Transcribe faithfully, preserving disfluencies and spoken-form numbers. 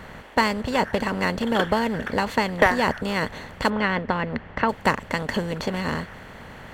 แฟนพี่หยัดไปทำงานที่เมลเบิร์นแล้วแฟนพี่หยัดเนี่ยทำงานตอนเข้ากะกลางคืนใช่ไหมคะ